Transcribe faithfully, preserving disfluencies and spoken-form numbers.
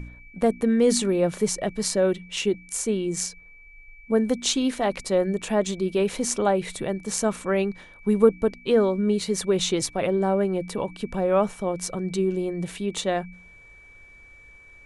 that the misery of this episode should cease. When the chief actor in the tragedy gave his life to end the suffering, we would but ill meet his wishes by allowing it to occupy our thoughts unduly in the future.